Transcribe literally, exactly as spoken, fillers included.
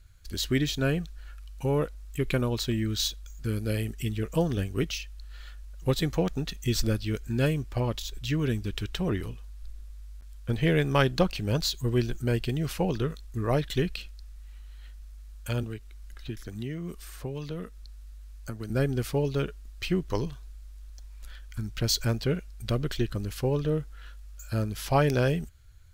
the Swedish name, or you can also use the name in your own language. What's important is that you name parts during the tutorial. And here in My Documents we will make a new folder. We right click and we click the new folder and we name the folder Pupil and press enter. Double click on the folder and file name.